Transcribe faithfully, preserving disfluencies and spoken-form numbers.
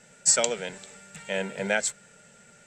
Sullivan, and, and that's